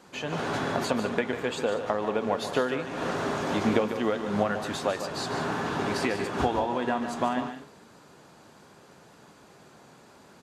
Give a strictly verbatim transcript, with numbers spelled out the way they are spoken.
On some of the bigger fish that are a little bit more sturdy, you can go through it in one or two slices. You can see I just pulled all the way down the spine.